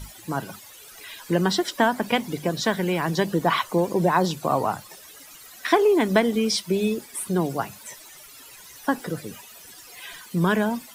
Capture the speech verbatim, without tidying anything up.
مرة. ولما شفتها فكرت بكم شغلة عن جد بضحكوا وبعجبوا أوقات. خلينا نبلش بسنو وايت. فكروا فيها. مرة